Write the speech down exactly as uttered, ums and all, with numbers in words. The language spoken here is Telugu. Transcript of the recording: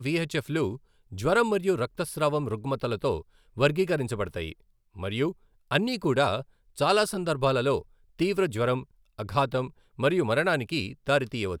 విఎచ్ఎఫ్లు జ్వరం మరియు రక్తస్రావం రుగ్మతలతో వర్గీకరించబడతాయి మరియు అన్నీ కూడా చాలా సందర్భాలలో తీవ్ర జ్వరం, అఘాతం మరియు మరణానికి దారితీయవచ్చు.